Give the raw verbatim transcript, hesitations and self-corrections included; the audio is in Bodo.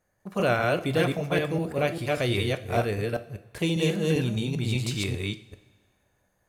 गथ'फोरा बिदा फंबायखौ राखि खायो आरो थैनो रोङिनि मिजिंथियै